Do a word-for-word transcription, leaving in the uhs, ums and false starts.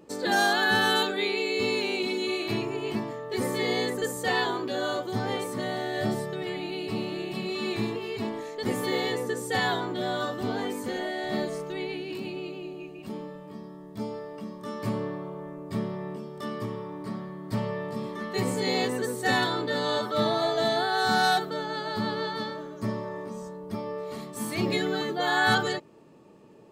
Singing with